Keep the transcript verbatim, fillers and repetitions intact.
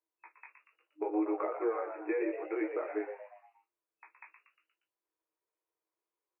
Obodo Kaduna ti jẹ́ ibùdó ìgbafẹ́.